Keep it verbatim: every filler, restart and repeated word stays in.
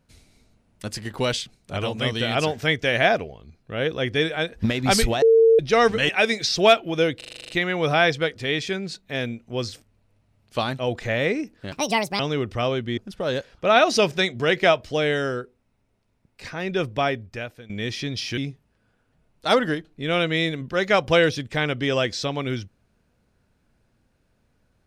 That's a good question. I, I don't, don't think know the they, I don't think they had one, right? Like they I, maybe I Sweat. Mean, Jarvis, maybe. I think Sweat well, they came in with high expectations and was fine. Okay. Yeah. I think Jarvis Brownlee would probably be. That's probably it. But I also think breakout player, kind of by definition, should be. I would agree. You know what I mean? Breakout player should kind of be like someone who's